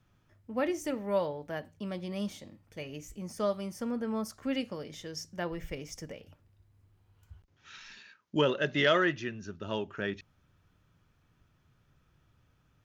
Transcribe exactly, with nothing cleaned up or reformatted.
What is the role that imagination plays in solving some of the most critical issues that we face today? Well, at the origins of the whole creative